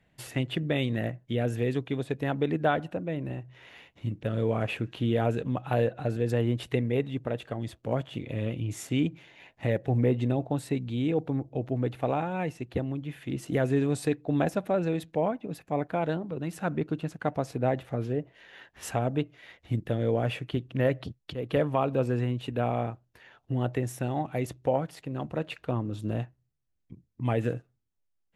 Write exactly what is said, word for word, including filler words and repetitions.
sente bem, né? E às vezes o que você tem é habilidade também, né? Então eu acho que às, a- às vezes a gente tem medo de praticar um esporte é, em si, é, por medo de não conseguir, ou por, ou por medo de falar, ah, isso aqui é muito difícil. E às vezes você começa a fazer o esporte, e você fala, caramba, eu nem sabia que eu tinha essa capacidade de fazer, sabe? Então eu acho que, né, que, que é que é válido às vezes a gente dar uma atenção a esportes que não praticamos, né? Mas